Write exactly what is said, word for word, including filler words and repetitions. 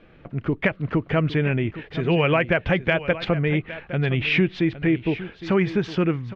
Captain Cook. Captain Cook comes in and he says, oh, I like that, take that, that's for me. And then he shoots these people. So he's this sort of